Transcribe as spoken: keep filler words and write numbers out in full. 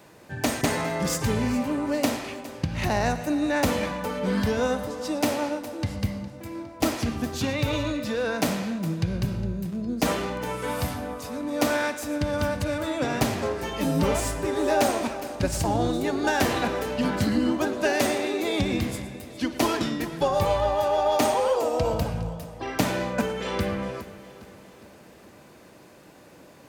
You stayed awake half the night. Love is just put to the changes. Tell me why, tell me why, tell me why. It must be love that's on your mind. You doing things you wouldn't before.